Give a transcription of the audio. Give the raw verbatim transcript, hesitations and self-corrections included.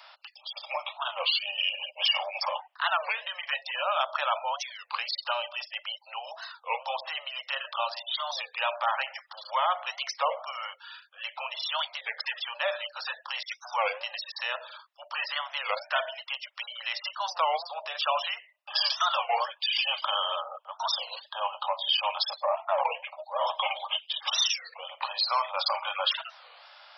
C'est moi qui voulais lancer M. Oumfa. En avril deux mille vingt et un, après la mort du président Idriss Déby Itno, un conseil militaire de transition s'est emparé du pouvoir, prétextant que les conditions étaient exceptionnelles et que cette prise du pouvoir était nécessaire pour préserver la stabilité du pays. Les circonstances ont-elles changé? Ça d'abord, je sais que le conseil militaire de transition ne s'est pas emparé du pouvoir, comme vous le dites, sur le président de l'Assemblée nationale.